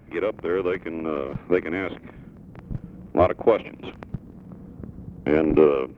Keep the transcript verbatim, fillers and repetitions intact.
Get up there, they can uh, they can ask a lot of questions. And uh,